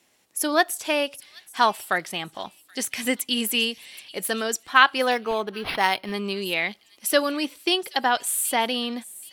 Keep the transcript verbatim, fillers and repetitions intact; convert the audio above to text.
So let's take health, for example, just because it's easy. It's the most popular goal to be set in the new year. So when we think about setting